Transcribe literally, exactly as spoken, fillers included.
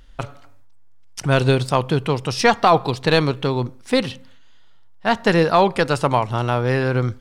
verður þá tuttugasta og sjötta ágúst, þremur dögum fyrr. Þetta er hið ágætasta mál, þannig að við erum